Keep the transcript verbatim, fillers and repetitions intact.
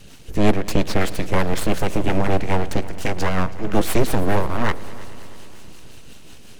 theater teachers together, see if they can get money together, take the kids out, and go see some real art.